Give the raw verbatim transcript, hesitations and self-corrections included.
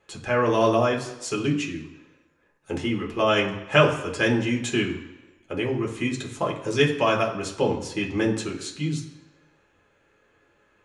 To peril our lives, salute you. And he replying, health attend you too. And they all refused to fight, as if by that response he had meant to excuse them.